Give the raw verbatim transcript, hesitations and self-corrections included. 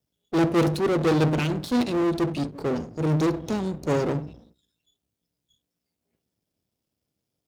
L'apertura delle branchie è molto piccola, ridotta a un poro.